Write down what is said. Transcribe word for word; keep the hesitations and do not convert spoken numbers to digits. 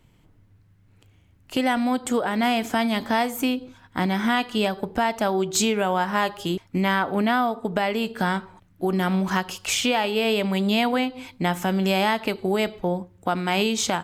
Kila mtu anayefanya kazi ana haki ya kupata ujira wa haki na unaokubalika, unamhakikishia yeye mwenyewe na familia yake kuwepo kwa maisha